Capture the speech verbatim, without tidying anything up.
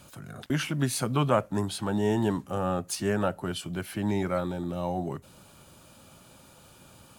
Išli bi sa dodatnim smanjenjem uh, cijena koje su definirane na ovoj